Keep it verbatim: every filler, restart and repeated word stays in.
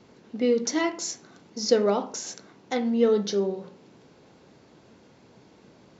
Beautex, Xorex and Myojo.